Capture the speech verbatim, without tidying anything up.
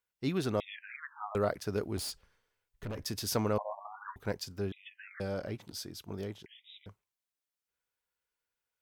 He was another yeah. actor that was connected to someone else, connected to the uh, agencies, one of the agencies.